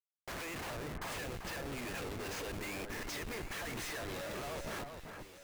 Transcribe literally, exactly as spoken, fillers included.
非常像姜育恒的声音，前面太像了，然后。